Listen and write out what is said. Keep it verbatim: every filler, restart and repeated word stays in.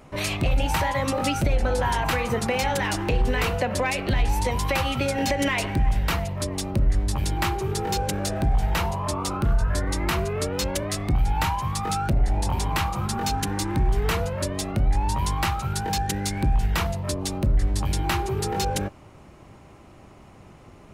Any sudden movie stabilize, raise a bailout, ignite the bright lights, then fade in the night.